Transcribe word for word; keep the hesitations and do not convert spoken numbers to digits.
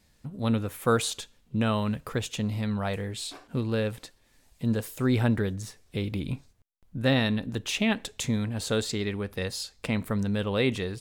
one of the first known Christian hymn writers who lived in the three hundreds A D. Then the chant tune associated with this came from the Middle Ages,